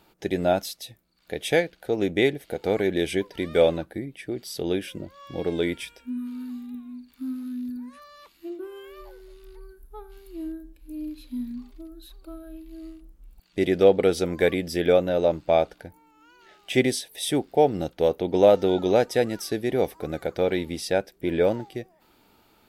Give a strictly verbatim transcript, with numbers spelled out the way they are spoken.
тринадцати качает колыбель, в которой лежит ребенок, и чуть слышно мурлычет. Перед образом горит зеленая лампадка. Через всю комнату от угла до угла тянется веревка, на которой висят пеленки,